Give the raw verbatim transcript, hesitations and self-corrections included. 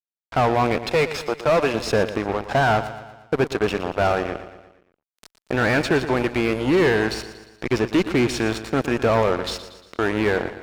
how long it takes for the television set to be worth half of its original value. And our answer is going to be in years, because it decreases two hundred fifty dollars per year.